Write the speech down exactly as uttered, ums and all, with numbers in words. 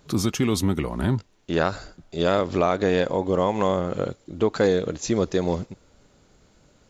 To začelo z meglo, ne? Ja, ja, vlage je ogromno, dokaj, recimo temu,